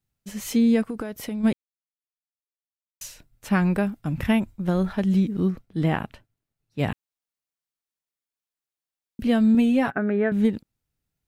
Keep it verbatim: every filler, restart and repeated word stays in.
Så sige, jeg kunne godt tænke mig tanker omkring, hvad har livet lært jer? Jeg bliver mere og mere vild